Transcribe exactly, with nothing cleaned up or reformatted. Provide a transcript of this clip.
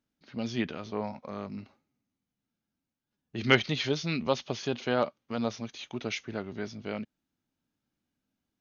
wie man sieht. Also, ähm ich möchte nicht wissen, was passiert wäre, wenn das 'n richtig guter Spieler gewesen wäre.